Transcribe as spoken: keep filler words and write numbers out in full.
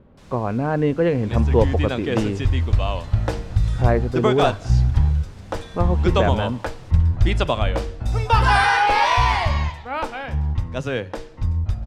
ก่อนหน้านี้ก็ยังเห็นทำตัวปกติดีใครจะไปรู้ว่าว่าเขาคิดแบบนั้น피자 먹어요 가세